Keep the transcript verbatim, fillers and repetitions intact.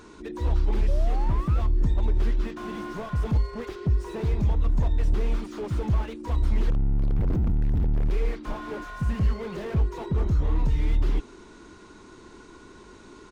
The talk when this shit don't stop. I'm addicted to these drugs, I'ma quit saying motherfuckers names before somebody fucks me up. Yeah, partner, see you in hell, fucker. Come get it.